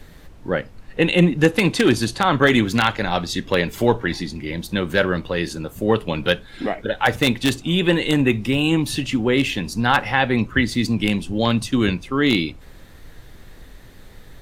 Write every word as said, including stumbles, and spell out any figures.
Right. And and the thing, too, is this Tom Brady was not going to obviously play in four preseason games. No veteran plays in the fourth one. But, right. but I think just even in the game situations, not having preseason games one, two, and three,